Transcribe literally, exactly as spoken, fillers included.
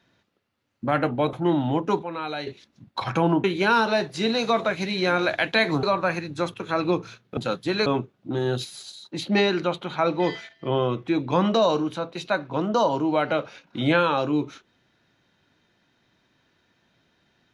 बाट बच्नु मोटोपनालाई घटाउनु यहाँलाई जेले गर्दाखेरि यहाँलाई अट्याक गर्दाखेरि जस्तो खालको हुन्छ जेले स्मेल जस्तो खालको त्यो गन्धहरू छ त्यस्ता गन्धहरूबाट यहाँहरू